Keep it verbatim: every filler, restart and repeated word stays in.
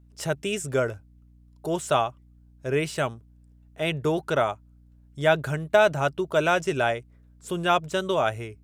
छत्तीसगढ़ कोसा, रेशम ऐं डोकरा या घंटा धातु कला जे लाइ सुञापिजंदो आहे।